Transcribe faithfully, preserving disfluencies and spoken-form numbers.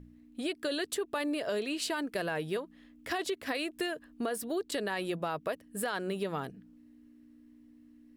یہِ قٕلہٕ چھُ پننہِ عٲلی شان قلایٮ۪و، کھجہِ کھھیہِ تہٕ مضبوٗط چنایہِ باپتھ زاننہٕ یِوان۔